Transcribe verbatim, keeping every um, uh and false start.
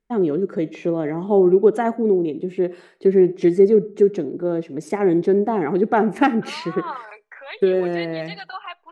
酱油就可以吃了。然后如果再糊弄点，就是就是直接就就整个什么虾仁蒸蛋，然后就拌饭吃。啊，可以，我觉得你这对，个都还不